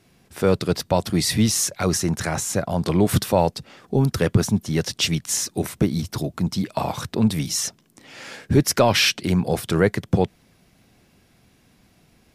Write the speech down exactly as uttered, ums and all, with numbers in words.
fördert Patrouille Suisse aus Interesse an der Luftfahrt und repräsentiert die Schweiz auf beeindruckende Art und Weise. Heute Gast im Off the Record Podcast